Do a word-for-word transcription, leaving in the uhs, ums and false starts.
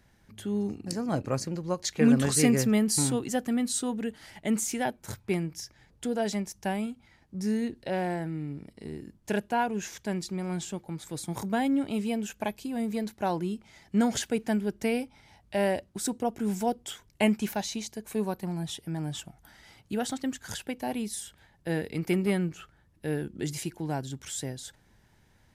Tu... Mas ele não é próximo do Bloco de Esquerda. Muito mas recentemente, hum. so, exatamente sobre a necessidade de repente toda a gente tem de um, tratar os votantes de Mélenchon como se fosse um rebanho, enviando-os para aqui ou enviando para ali, não respeitando até uh, o seu próprio voto antifascista, que foi o voto em Mélenchon. E eu acho que nós temos que respeitar isso, uh, entendendo uh, as dificuldades do processo.